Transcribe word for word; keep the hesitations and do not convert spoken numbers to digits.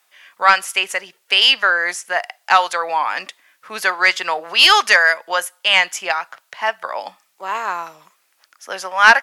Ron states that he favors the Elder Wand, whose original wielder was Antioch Peveril. Wow. So there's a lot of